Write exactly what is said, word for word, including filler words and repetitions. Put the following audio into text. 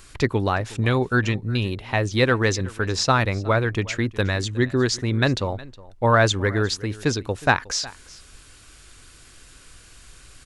practical life, no urgent need has yet arisen for deciding whether to treat them as rigorously mental or as rigorously physical facts.